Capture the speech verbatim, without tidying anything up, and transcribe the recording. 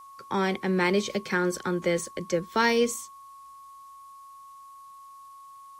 on manage accounts on this device.